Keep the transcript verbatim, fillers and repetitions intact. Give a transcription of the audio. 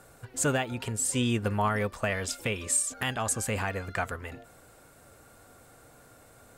so that you can see the Mario player's face and also say hi to the government.